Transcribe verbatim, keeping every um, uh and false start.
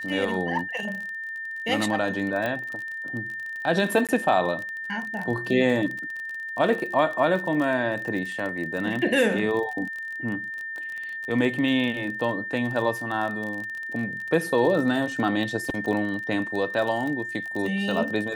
Meu, meu namoradinho da época. A gente sempre se fala. Ah, tá. Porque, olha, que, olha como é triste a vida, né? Eu, eu meio que me to, tenho relacionado com pessoas, né? Ultimamente, assim, por um tempo até longo. Fico, Sim. sei lá, três meses